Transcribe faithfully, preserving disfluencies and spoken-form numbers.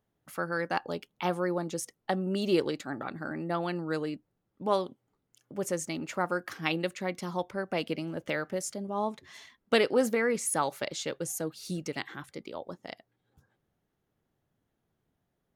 for her that like everyone just immediately turned on her. No one really, well, what's his name? Trevor kind of tried to help her by getting the therapist involved, but it was very selfish. It was so he didn't have to deal with it.